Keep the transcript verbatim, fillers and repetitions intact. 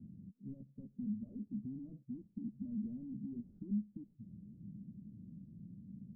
was das mit Wald zu tun hat, wüsste ich mal gerne Ihr schlimmstes